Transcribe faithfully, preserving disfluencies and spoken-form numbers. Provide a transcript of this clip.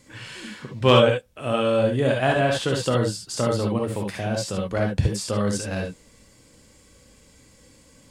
But uh, yeah, Ad Astra stars stars a wonderful cast. Uh, Brad Pitt stars at